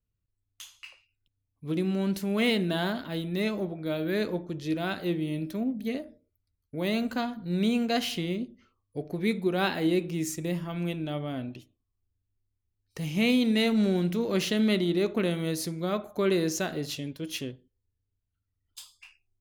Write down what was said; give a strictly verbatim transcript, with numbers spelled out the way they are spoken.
Buri muntu weena aine obugabe okugira ebintu bye wenka ningashi okubigura ayegisire hamwe n'abandi. Tihaine muntu oshemereire kuremesibwa kukoresa ekintu kye.